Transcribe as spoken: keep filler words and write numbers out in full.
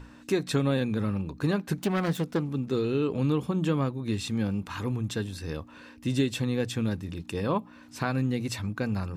고객 전화 연결하는 거 그냥 듣기만 하셨던 분들 오늘 혼점하고 계시면 바로 문자 주세요. 디제이 천이가 전화 드릴게요. 사는 얘기 잠깐 나눌